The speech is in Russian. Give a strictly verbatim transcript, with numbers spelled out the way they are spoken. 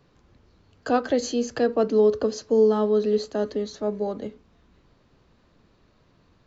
как российская подлодка всплыла возле статуи свободы